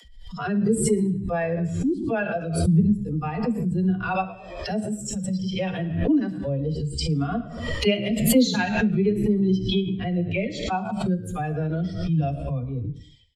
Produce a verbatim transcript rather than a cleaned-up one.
ein bisschen bei Fußball, also zumindest im weitesten Sinne, aber das ist tatsächlich eher ein unerfreuliches Thema. Der F C Schalke will jetzt nämlich gegen eine Geldstrafe für zwei seiner Spieler vorgehen.